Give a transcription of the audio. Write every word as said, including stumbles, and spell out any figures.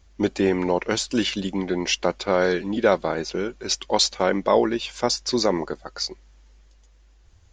Mit dem nordöstlich liegenden Stadtteil Niederweisel ist Ostheim baulich fast zusammengewachsen.